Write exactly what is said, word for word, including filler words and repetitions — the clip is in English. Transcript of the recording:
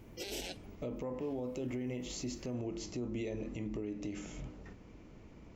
A proper water drainage system would still be an imperative.